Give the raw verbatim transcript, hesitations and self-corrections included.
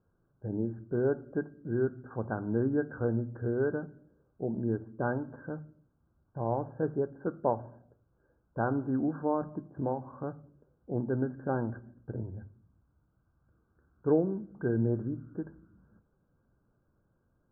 Wenn ich später würde von dem neuen König hören und müsste denken, das hast du jetzt verpasst, dem die Aufwartung zu machen und ihm ein Geschenk zu bringen. Darum gehen wir weiter.